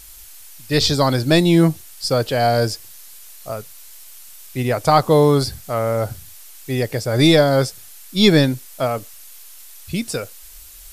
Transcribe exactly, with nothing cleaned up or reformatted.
dishes on his menu, such as uh, birria tacos, uh, birria quesadillas, even uh, pizza.